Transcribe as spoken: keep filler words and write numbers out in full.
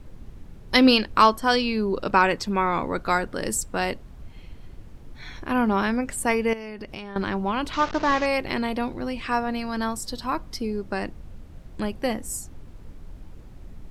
I mean, I'll tell you about it tomorrow regardless, but I don't know, I'm excited and I want to talk about it and I don't really have anyone else to talk to but like this.